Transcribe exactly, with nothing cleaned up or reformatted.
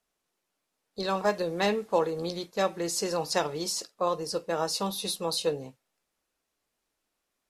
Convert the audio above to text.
Il en va de même pour les militaires blessés en service hors des opérations susmentionnées.